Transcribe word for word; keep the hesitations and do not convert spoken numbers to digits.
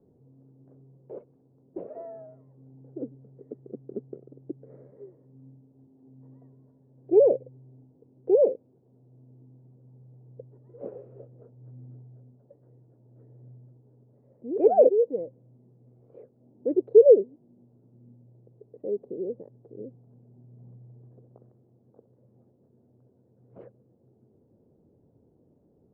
Get it. Get it. Get it. What is it? Where's the kitty? Sorry, kitty is not kitty.